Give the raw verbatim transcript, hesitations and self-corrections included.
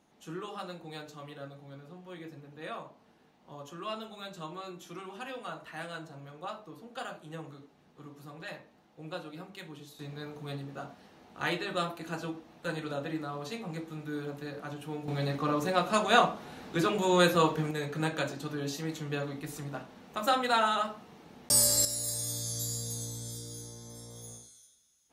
줄로 하는 공연 점이라는 공연을 선보이게 됐는데요. 어, 줄로 하는 공연 점은 줄을 활용한 다양한 장면과 또 손가락 인형극으로 구성된 온 가족이 함께 보실 수 있는 공연입니다. 아이들과 함께 가족 단위로 나들이 나오신 관객분들한테 아주 좋은 공연일 거라고 생각하고요. 의정부에서 뵙는 그날까지 저도 열심히 준비하고 있겠습니다. 감사합니다.